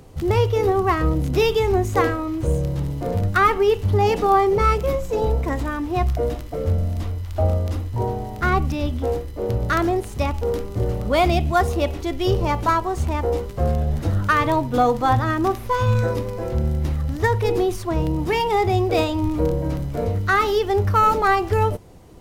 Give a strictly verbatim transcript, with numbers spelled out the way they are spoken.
Making the rounds, digging the sounds. I read Playboy magazine 'cause I'm hip. I dig, I'm in step. When it was hip to be hip, I was hip. I don't blow, but I'm a fan. Look at me swing, ring-a-ding-ding. I even call my girl